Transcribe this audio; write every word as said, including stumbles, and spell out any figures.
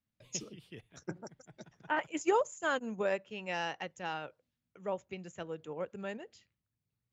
So. yeah. uh, is your son working uh, at uh, Rolf Binderseller Door at the moment?